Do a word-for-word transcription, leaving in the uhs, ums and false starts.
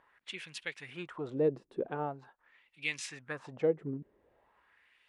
Chief Inspector Heat was led to add against his better judgment.